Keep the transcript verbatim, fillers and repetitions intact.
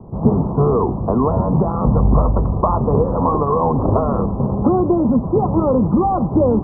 Dig through and land down at the perfect spot to hit him on their own turf. Heard there's a shitload of gloves there.